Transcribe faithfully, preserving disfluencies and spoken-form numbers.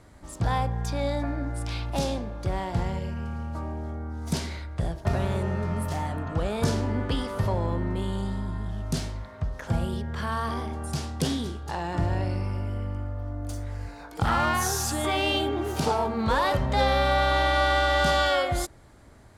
Buttons and dirt, the friends that went before me, clay pots, the earth. I'll sing for mothers.